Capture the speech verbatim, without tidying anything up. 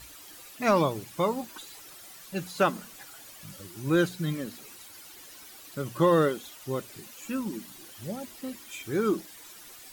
Hello, folks. It's summertime. The listening is easy. Of course, what to choose is what to choose.